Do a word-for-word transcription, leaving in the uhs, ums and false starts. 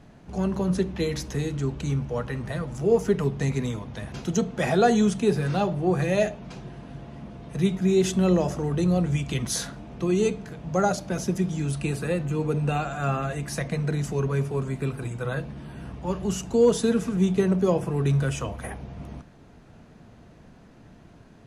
कौन कौन से ट्रेड्स थे जो कि इम्पोर्टेंट हैं, वो फिट होते हैं कि नहीं होते हैं। तो जो पहला यूज़ केस है ना वो है recreational off roading on weekends. तो ये एक बड़ा स्पेसिफिक यूज़ केस है। जो बंदा एक secondary four by four vehicle खरीद रहा है और उसको सिर्फ वीकेंड पे ऑफ रोडिंग का शौक है,